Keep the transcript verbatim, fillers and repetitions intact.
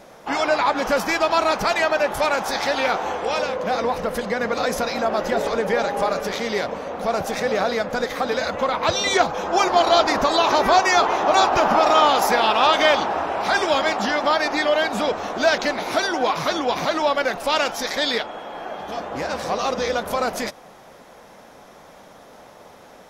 بيقول العب لتسديده مره ثانيه من كفاراتسخيليا، ولا الواحده في الجانب الايسر الى ماتياس اوليفيرا. كفاراتسخيليا كفاراتسخيليا هل يمتلك حل لعب كره عاليه، والمره دي طلعها فانيا، ردت بالراس يا راجل، حلوه من جيوفاني دي لورينزو، لكن حلوه حلوه حلوه من كفاراتسخيليا. يا الارض الى كفاراتسخيليا.